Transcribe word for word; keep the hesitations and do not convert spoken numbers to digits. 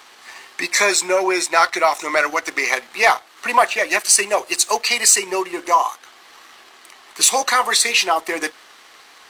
Because no is knock it off no matter what the behavior. Yeah, pretty much, yeah, you have to say no. It's okay to say no to your dog. This whole conversation out there that